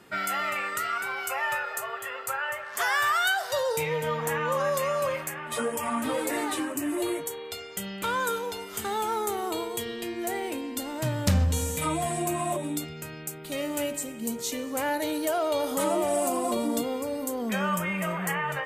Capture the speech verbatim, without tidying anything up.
Can't wait to get you out of your home.